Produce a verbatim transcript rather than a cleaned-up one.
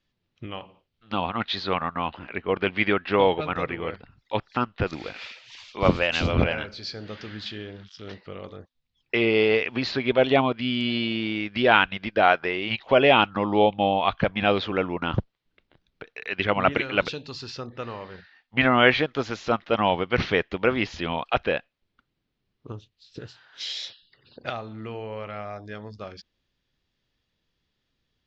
No, No, non ci sono, no. Ricordo il videogioco, ma non ottantadue. ricordo. ottantadue. Va bene, va bene. Eh, ci sei andato vicino, sì, però dai. E visto che parliamo di, di anni, di date, in quale anno l'uomo ha camminato sulla Luna? Eh, Diciamo la, pri- la- millenovecentosessantanove. millenovecentosessantanove, perfetto, bravissimo. A te. Allora, andiamo, dai.